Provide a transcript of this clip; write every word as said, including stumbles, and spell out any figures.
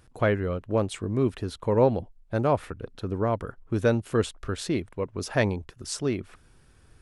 Kwairyō at once removed his koromo and offered it to the robber, who then first perceived what was hanging to the sleeve.